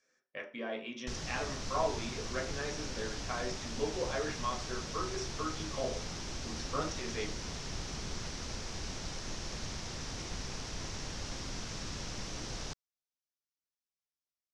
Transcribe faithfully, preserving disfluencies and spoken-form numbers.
F B I agent Adam Frawley recognizes their ties to local Irish mobster Fergus Fergie Cole, whose front is a